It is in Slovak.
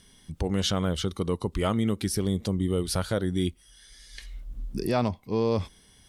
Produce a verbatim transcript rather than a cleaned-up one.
pomiešané všetko dokopy, aminokyseliny, v tom bývajú sacharidy. Áno, uh,